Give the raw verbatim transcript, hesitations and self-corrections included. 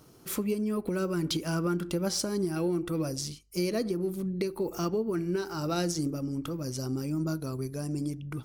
Fubye nnyo okulaba nti abantu tebasaanyaawo ntobazi era gye buvuddeko abo bonna abaazimba mu ntobazi amayumba gaabwe gaamenyeddwa.